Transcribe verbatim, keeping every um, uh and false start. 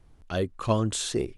I can't say.